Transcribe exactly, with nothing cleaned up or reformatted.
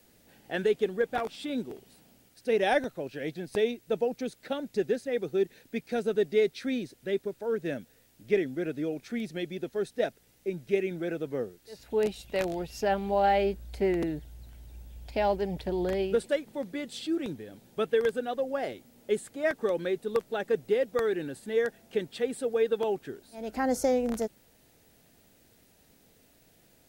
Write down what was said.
and they can rip out shingles. State agriculture agents say the vultures come to this neighborhood because of the dead trees. They prefer them. Getting rid of the old trees may be the first step in getting rid of the birds. Just wish there was some way to tell them to leave. The state forbids shooting them, but there is another way. A scarecrow made to look like a dead bird in a snare can chase away the vultures. And it kind of sends a